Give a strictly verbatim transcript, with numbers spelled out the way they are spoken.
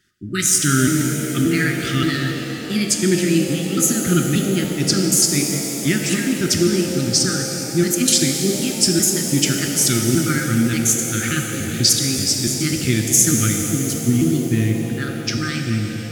Western Americana in its imagery, also kind of making it its own statement. Yeah, I think that's really, really sad. You know, it's interesting. We'll get to this in a future episode. One of our next uh, half of history is dedicated to somebody who's really big about driving